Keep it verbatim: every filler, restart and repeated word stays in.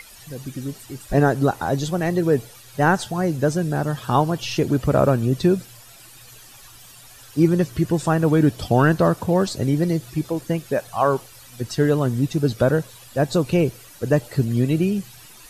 because it's, it's and I, I just want to end it with, that's why it doesn't matter how much shit we put out on YouTube. Even if people find a way to torrent our course, and even if people think that our material on YouTube is better, that's okay. But that community